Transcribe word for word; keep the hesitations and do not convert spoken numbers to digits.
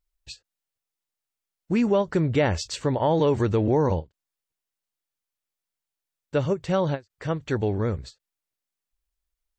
We welcome guests from all over the world. The hotel has comfortable rooms.